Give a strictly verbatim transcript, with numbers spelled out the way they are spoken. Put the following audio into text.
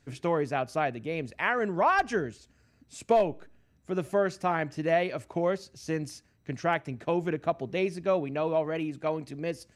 of stories outside the games. Aaron Rodgers spoke for the first time today, of course, since contracting COVID a couple days ago. We know already he's going to miss